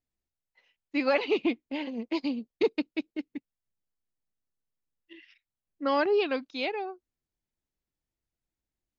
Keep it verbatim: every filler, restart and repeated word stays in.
Sí, güey. No, ahora yo no quiero.